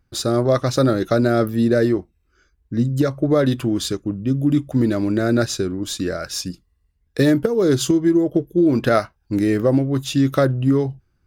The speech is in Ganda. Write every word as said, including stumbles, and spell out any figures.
Musanvu akasana we kanaaviirayo lijja kuba lituuse ku diguli kumi na munaana Selusiyasi. Empewo esuubirwa okukunta ng'eva mu bukiikaddyo